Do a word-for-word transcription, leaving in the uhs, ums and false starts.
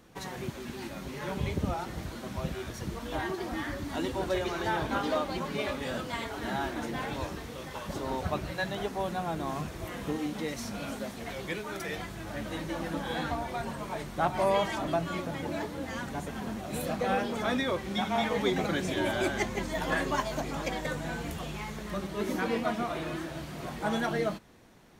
Yung dito ah. Ito po dito sa gitna. Ali po ba yung ano nyo? Yan. Yan. So pag inano nyo po ng ano, two inches. Ganun na din. Intindi nyo po. Tapos, abanti ka po. Lapit po. Ah, hindi o. Hindi ko ba yung press yan? Ano na kayo?